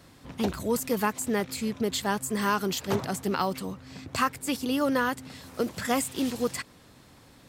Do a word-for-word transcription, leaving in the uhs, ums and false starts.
Ein großgewachsener Typ mit schwarzen Haaren springt aus dem Auto, packt sich Leonard und presst ihn brutal